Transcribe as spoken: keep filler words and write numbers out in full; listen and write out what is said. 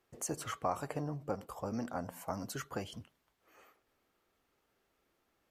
Sätze zur Spracherkennung beim Träumen anfangen zu sprechen.